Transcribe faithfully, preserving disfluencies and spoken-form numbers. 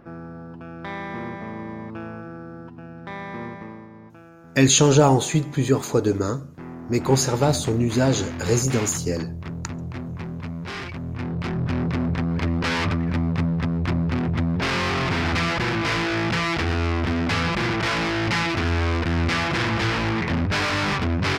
Elle changea ensuite plusieurs fois de main, mais conserva son usage résidentiel.